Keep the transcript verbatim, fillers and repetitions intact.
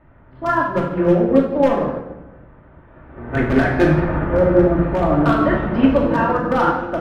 Plasma fuel reformer. Thanks, Jackson. On this diesel-powered bus,